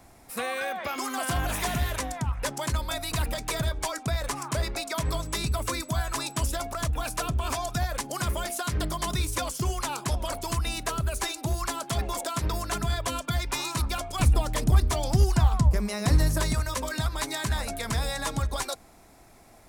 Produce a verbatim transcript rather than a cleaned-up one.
Sepa tú no sabes querer, después no me digas que quieres volver. Baby, yo contigo fui bueno y tú siempre puesta pa' joder. Una falsante como dice Ozuna, oportunidades ninguna. Estoy buscando una nueva, baby, y te apuesto a que encuentro una. Que me haga el desayuno por la mañana y que me haga el amor cuando